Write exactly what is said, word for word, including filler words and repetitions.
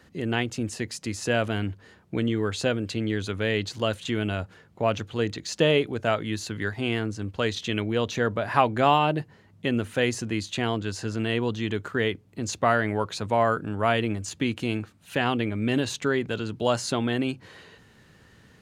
in nineteen sixty-seven, when you were seventeen years of age, left you in a quadriplegic state without use of your hands and placed you in a wheelchair, but how God, in the face of these challenges, has enabled you to create inspiring works of art and writing and speaking, founding a ministry that has blessed so many.